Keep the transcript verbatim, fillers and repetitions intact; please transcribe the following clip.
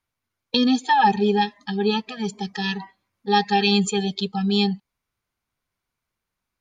En esta barrida habría que destacar la carencia de equipamiento.